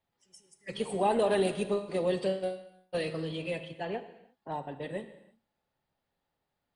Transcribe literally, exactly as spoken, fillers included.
Sí, sí, estoy aquí jugando ahora en el equipo que he vuelto de cuando llegué aquí a Italia, a Valverde.